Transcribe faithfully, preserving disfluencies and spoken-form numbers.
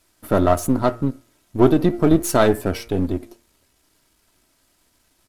verlassen hatten, wurde die Polizei verständigt.